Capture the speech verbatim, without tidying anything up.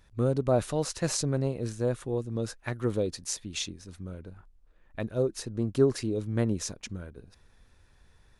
Murder by false testimony is therefore the most aggravated species of murder, and Oates had been guilty of many such murders.